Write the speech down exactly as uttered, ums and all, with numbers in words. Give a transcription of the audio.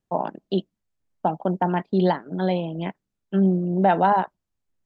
ก่อนอีกสองคนตามมาทีหลังอะไรอย่างเงี้ยอืมแบบว่า